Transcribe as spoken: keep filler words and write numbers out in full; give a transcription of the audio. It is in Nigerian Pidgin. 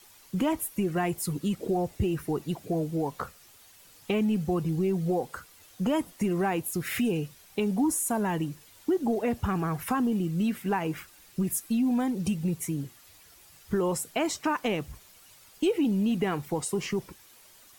get the right to equal pay for equal work. Anybody wey work get the right to fair and good salary wey go help am and family live life with human dignity, plus extra help if e need am for social